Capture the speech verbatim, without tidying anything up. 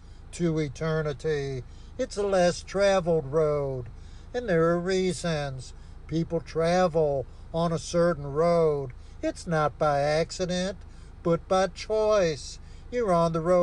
to eternity. It's a less traveled road, and there are reasons people travel on a certain road. It's not by accident, but by choice. You're on the road